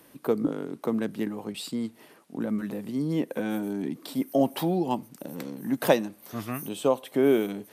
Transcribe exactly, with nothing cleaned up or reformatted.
comme, euh, comme la Biélorussie ou la Moldavie, euh, qui entourent euh, l'Ukraine, mmh. de sorte que